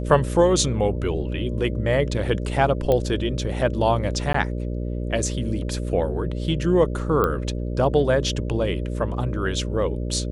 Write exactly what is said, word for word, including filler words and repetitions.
From frozen mobility, Ligmagda had catapulted into headlong attack. As he leaped forward, he drew a curved, double-edged blade from under his robes.